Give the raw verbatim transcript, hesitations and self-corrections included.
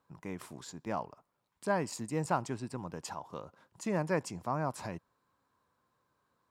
给腐蚀掉了。在时间上就是这么的巧合，竟然在警方要采